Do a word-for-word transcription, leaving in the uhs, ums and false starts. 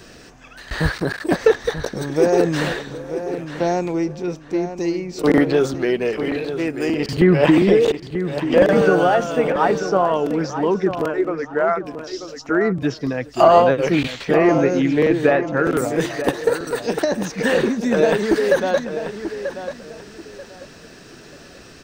Ben, Ben, Ben, we just beat the East. We just beat it. We just beat the East. You beat it? You beat it? The last thing I saw was Logan laying on the ground and the stream disconnected. Oh, that's insane that you made that turnaround. That's crazy that you made that.